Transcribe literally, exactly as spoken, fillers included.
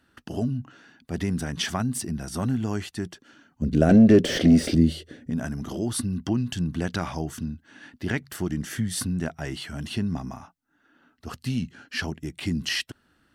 Sprung, bei dem sein Schwanz in der Sonne leuchtet und landet schließlich in einem großen, bunten Blätterhaufen direkt vor den Füßen der Eichhörnchen-Mama. Doch die schaut ihr Kind